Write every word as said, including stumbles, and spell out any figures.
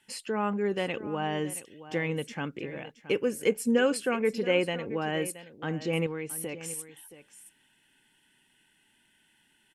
stronger than it was during the Trump era. It was, it's no stronger today than it was on January sixth.